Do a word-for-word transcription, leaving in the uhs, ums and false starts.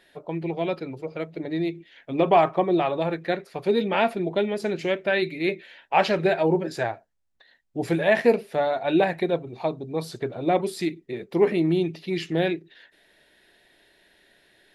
الارقام دول غلط، المفروض حضرتك تمليني الاربع ارقام اللي على ظهر الكارت. ففضل معاه في المكالمه مثلا شويه بتاعي يجي ايه عشر دقائق او ربع ساعه. وفي الاخر فقال لها كده بالح- بالنص كده، قال لها بصي إيه، تروحي يمين تيجي شمال